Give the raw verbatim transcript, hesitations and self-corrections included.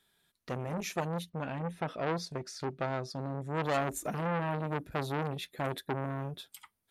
Der Mensch war nicht mehr einfach auswechselbar, sondern wurde als einmalige Persönlichkeit gemalt.